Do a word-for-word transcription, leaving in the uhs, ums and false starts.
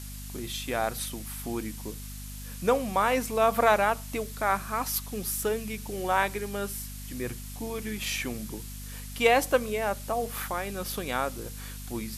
com este ar sulfúrico. Não mais lavrará teu carrasco com sangue e com lágrimas de mercúrio e chumbo, que esta me é a tal faina sonhada, pois